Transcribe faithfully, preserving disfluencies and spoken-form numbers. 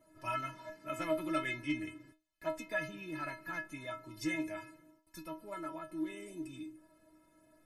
Hapana, nasema tuko na wengine. Katika hii harakati ya kujenga, tutakuwa na watu wengi